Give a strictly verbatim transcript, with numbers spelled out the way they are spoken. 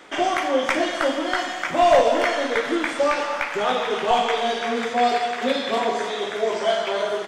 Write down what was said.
Fourth takes the win. Paul Wynn in the two spot. Jonathan Buckley in the three spot. Clint Carlson in the four spot.